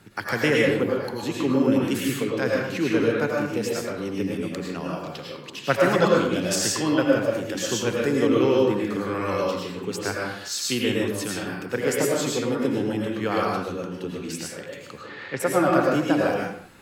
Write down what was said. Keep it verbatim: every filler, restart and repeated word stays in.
Accadere quella così comune difficoltà di chiudere le partite è stato niente meno che un Novak Djokovic. Partiamo da qui, dalla seconda partita, sovvertendo l'ordine cronologico di questa sfida emozionante, perché è stato sicuramente il momento più alto dal punto di vista tecnico. È stata una partita